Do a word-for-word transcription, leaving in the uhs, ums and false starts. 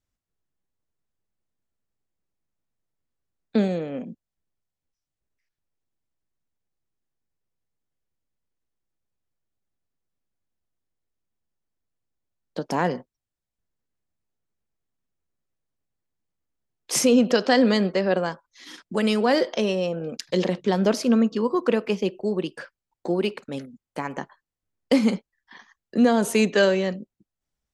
Mm. Total. Sí, totalmente, es verdad. Bueno, igual em, El Resplandor, si no me equivoco, creo que es de Kubrick. Kubrick me encanta. No, sí, todo bien.